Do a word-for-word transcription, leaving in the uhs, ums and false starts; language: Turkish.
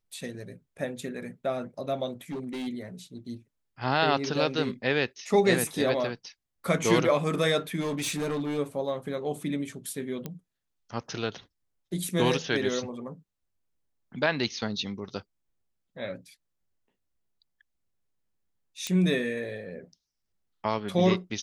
şeyleri, pençeleri. Daha adamantium değil yani şey değil. Ha, Demirden hatırladım. değil. Evet. Çok Evet, eski evet, ama. evet. Kaçıyor Doğru. bir ahırda yatıyor, bir şeyler oluyor falan filan. O filmi çok seviyordum. Hatırladım. Doğru X-Men'e veriyorum söylüyorsun. o zaman. Ben de X-Men'ciyim burada. Evet. Şimdi Abi Thor, bilek bir